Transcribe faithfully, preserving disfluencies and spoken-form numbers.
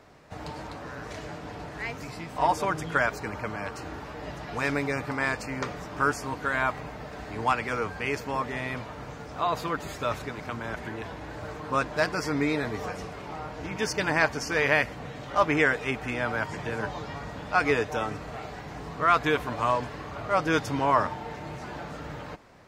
All sorts of crap's going to come at you. Women going to come at you, personal crap. You want to go to a baseball game, all sorts of stuff's going to come after you. But that doesn't mean anything. You're just going to have to say, hey, I'll be here at eight P M after dinner. I'll get it done. Or I'll do it from home. Or I'll do it tomorrow.